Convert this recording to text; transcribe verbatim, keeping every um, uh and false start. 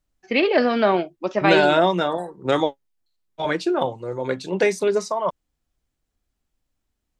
trilhas ou não? Você vai. Não, não. Normalmente não. Normalmente não tem sinalização, não.